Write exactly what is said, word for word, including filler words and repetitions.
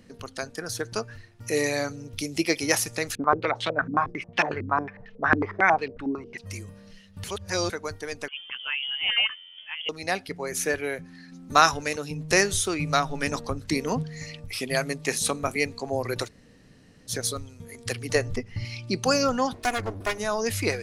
importante, ¿no es cierto?, eh, que indica que ya se está inflamando las zonas más distales, más, más alejadas del tubo digestivo. Frecuentemente abdominal, que puede ser más o menos intenso y más o menos continuo, generalmente son más bien como retorcidos, o sea, son intermitentes, y puede o no estar acompañado de fiebre.